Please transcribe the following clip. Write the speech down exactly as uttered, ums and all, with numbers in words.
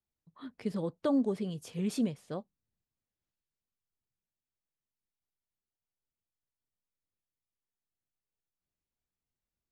그래서 어떤 고생이 제일 심했어?